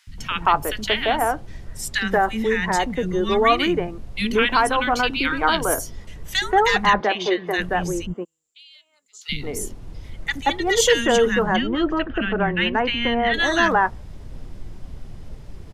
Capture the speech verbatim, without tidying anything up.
topics such, such as, as stuff, stuff we've, we've had, had to Google, Google while reading, reading, new titles, new titles on our T B R list, list. film, film adaptations, adaptations that we've seen, and news. At the, At the end of the shows, you'll have new books to put on your nightstand and a lap.